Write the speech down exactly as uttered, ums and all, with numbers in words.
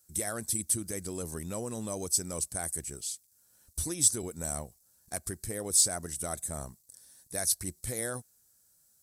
Guaranteed two-day delivery. No one will know what's in those packages. Please do it now at prepare with savage dot com. That's prepare